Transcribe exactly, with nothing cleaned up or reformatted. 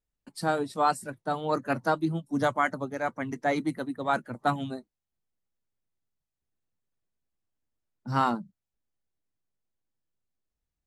अच्छा विश्वास रखता हूँ और करता भी हूँ, पूजा पाठ वगैरह पंडिताई भी कभी कभार करता हूँ मैं। हाँ।